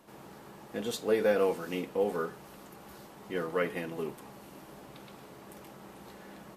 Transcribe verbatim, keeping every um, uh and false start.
and just lay that over, over your right hand loop.